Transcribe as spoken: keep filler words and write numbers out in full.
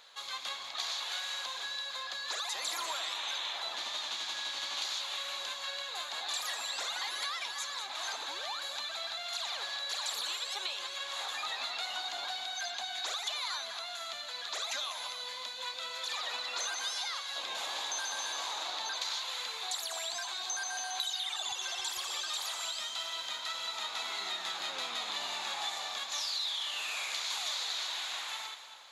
Take it away. I've got it. Leave it to me. Get him. Go.